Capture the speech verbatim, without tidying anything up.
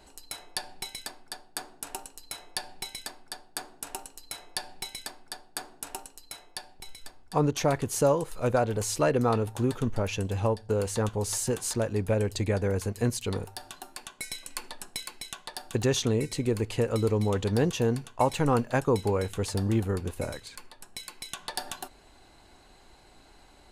On the track itself, I've added a slight amount of glue compression to help the samples sit slightly better together as an instrument. Additionally, to give the kit a little more dimension, I'll turn on Echo Boy for some reverb effect.